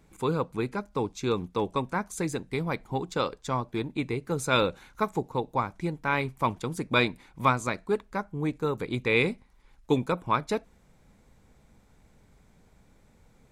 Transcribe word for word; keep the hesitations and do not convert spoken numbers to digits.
phối hợp với các tổ trưởng, tổ công tác xây dựng kế hoạch hỗ trợ cho tuyến y tế cơ sở, khắc phục hậu quả thiên tai, phòng chống dịch bệnh và giải quyết các nguy cơ về y tế, cung cấp hóa chất,